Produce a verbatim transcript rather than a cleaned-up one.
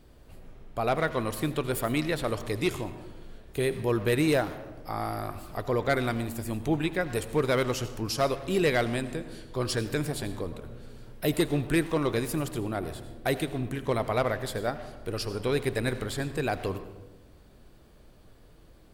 palabra con los cientos de familias a los que dijo que volvería a, a colocar en la administración pública después de haberlos expulsado ilegalmente con sentencias en contra. Hay que cumplir con lo que dicen los tribunales, hay que cumplir con la palabra que se da, pero sobre todo hay que tener presente la tortura